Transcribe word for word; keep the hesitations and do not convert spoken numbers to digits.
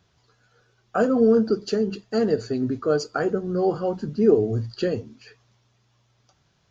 I don't want to change anything because I don't know how to deal with change.